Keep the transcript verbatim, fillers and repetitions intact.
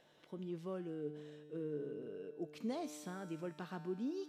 Premier vol euh, au C N E S, hein, des vols paraboliques.